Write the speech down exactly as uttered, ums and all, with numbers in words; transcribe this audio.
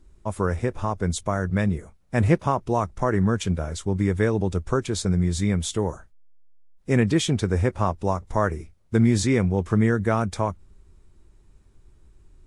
Offer a hip-hop inspired menu, and hip-hop block party merchandise will be available to purchase in the museum store. In addition to the hip-hop block party, the museum will premiere God Talk